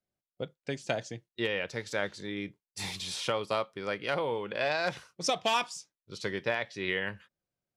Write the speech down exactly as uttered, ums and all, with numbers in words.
But takes taxi. Yeah, yeah, takes taxi. He just shows up. He's like, yo, Dad. What's up, Pops? Just took a taxi here.